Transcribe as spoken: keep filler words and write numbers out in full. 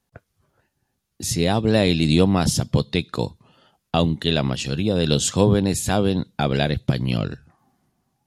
Se habla el idioma zapoteco, aunque la mayoría de los jóvenes saben hablar español.